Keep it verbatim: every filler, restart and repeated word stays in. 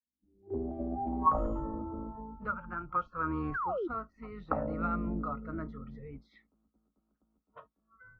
Dobar dan, poštovani slušalci, želi vam Gordana Đurđević.